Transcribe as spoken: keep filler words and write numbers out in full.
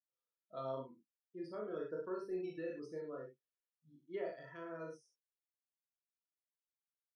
um, he was talking about like the first thing he did was saying like, yeah, it has